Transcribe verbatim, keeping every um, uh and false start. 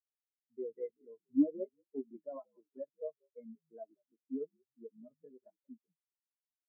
Desde los nueve publicaba sus versos en La Discusión y El Norte de Castilla.